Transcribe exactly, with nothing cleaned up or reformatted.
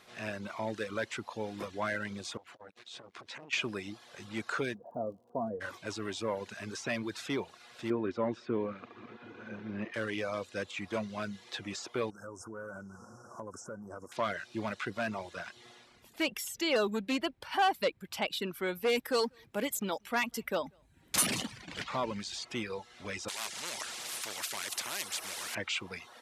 and all the electrical the wiring and so forth. So potentially you could have fire as a result, and the same with fuel. Fuel is also a, an area of that you don't want to be spilled elsewhere and all of a sudden you have a fire. You want to prevent all that. Thick steel would be the perfect protection for a vehicle, but it's not practical. The problem is the steel weighs a lot more, four or five times more actually.